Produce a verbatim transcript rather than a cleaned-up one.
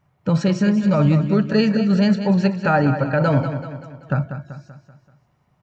Então, seiscentos e vinte e nove dividido por três dá duzentos povos hectares para cada um. Tá?